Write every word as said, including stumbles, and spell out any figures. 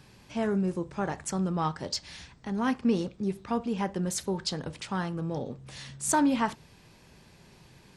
hair removal products on the market, and like me, you've probably had the misfortune of trying them all. Some you have